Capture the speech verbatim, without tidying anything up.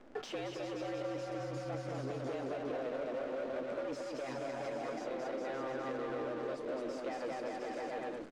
Chances